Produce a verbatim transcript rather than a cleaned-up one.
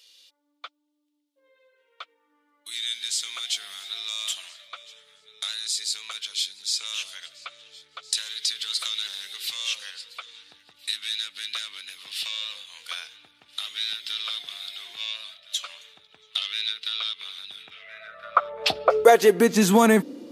We done did so much around the law. I done seen so much I shouldn't have saw. Tatted teardrops called the heck of fall. It been up and down but never fall. I've been at the lock behind the wall. I've been at the lock behind the wall. Ratchet bitches wanting